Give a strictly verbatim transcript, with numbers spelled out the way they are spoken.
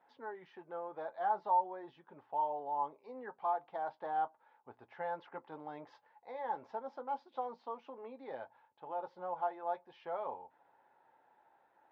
Listener, you should know that, as always, you can follow along in your podcast app with the transcript and links, and send us a message on social media to let us know how you like the show.